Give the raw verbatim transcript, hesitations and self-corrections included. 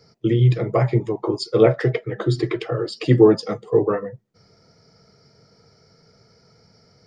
lead and backing vocals, electric and acoustic guitars, keyboards and programming.